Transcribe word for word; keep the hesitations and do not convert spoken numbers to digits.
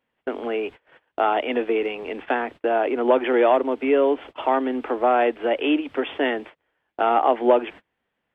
constantly uh, innovating. In fact, uh, you know, luxury automobiles, Harman provides uh, eighty percent uh, of luxury